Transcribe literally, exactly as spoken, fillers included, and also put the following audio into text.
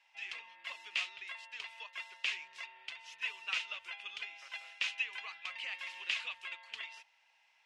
Still puffin' my leaf, still fuck with the beats. Still not loving police. Still rock my khakis with a cuff and a crease.